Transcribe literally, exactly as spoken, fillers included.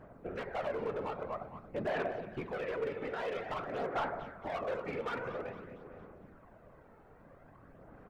കടൽ കൊണ്ട് മാത്രമാണ്. എന്തായാലും ഈ കൊലയെ പിടിക്കുന്നതിനെ കാത്തിനേക്കാൻ കോൺഗ്രസ് തീരുമാനിച്ചിട്ടുണ്ട്.